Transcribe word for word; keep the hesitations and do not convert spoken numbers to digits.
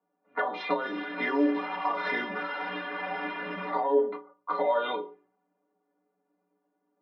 Gallai lliw achub pawb coel.